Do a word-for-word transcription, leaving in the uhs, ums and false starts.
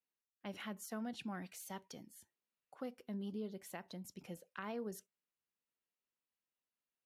I've had so much more acceptance, quick, immediate acceptance, because I was